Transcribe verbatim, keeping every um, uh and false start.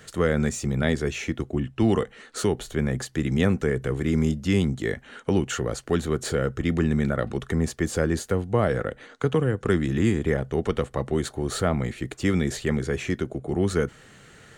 на семена и защиту культуры. Собственные эксперименты — это время и деньги. Лучше воспользоваться прибыльными наработками специалистов Байера, которые провели ряд опытов по поиску самой эффективной схемы защиты кукурузы